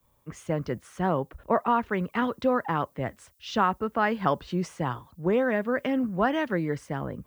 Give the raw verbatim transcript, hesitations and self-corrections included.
scented soap, or offering outdoor outfits, Shopify helps you sell. Wherever and whatever you're selling,